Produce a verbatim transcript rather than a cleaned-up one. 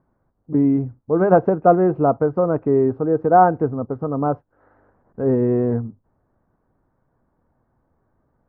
y volver a ser tal vez la persona que solía ser antes, una persona más, eh,